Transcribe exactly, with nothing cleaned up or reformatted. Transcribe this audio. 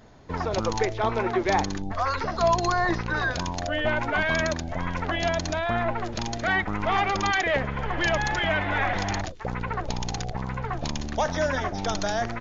Son of a bitch, I'm gonna do that. I'm so wasted. Free at last. Free at last. Thank God Almighty, we are free at last. What's your name, scumbag?